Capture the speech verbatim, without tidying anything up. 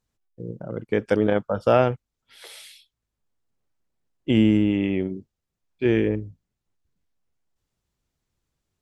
eh, a ver qué termina de pasar. Y sí,